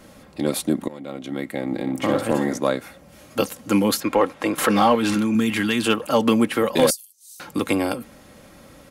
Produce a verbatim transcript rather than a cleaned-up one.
you know, Snoop going down to Jamaica and, and transforming right. his life. But the most important thing for now is the new Major Lazer album, which we're yeah. also looking at.